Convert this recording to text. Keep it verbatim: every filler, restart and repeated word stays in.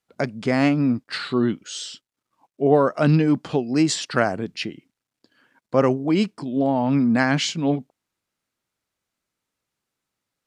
a gang truce or a new police strategy, but a week-long national